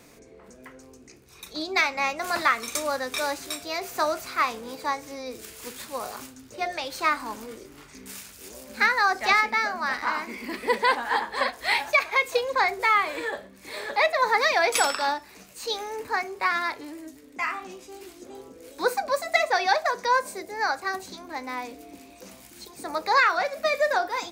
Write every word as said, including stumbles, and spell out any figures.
以奶奶那么懒惰的个性，今天收菜已经算是不错了。天没下红雨。Hello， 加蛋晚安。下倾盆大雨。哎，怎么好像有一首歌？倾盆大雨，大雨淅沥沥。不是不是这首，有一首歌词真的有唱倾盆大雨。什么歌啊？我一直被这首歌